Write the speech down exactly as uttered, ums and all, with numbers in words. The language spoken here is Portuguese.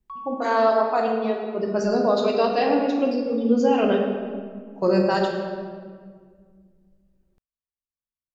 comprar uma farinha pra poder fazer o negócio. Ou então até realmente produzir tudo do zero, né? Coletar, tipo,